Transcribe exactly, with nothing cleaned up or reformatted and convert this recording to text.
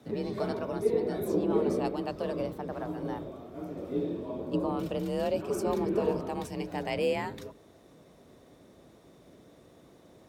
Vienen con otro conocimiento encima, uno se da cuenta de todo lo que les falta por aprender. Y como emprendedores que somos, todos los que estamos en esta tarea,